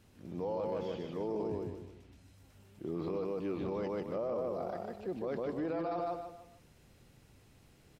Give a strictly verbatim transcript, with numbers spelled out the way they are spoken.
Noite, noite. E os outros dezoito, não, vai que mãe, tu vira lá.